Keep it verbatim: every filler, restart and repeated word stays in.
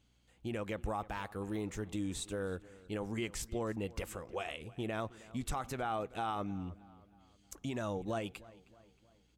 you know, get brought back or reintroduced or, you know, re-explored in a different way. You know, you talked about, um, you know, like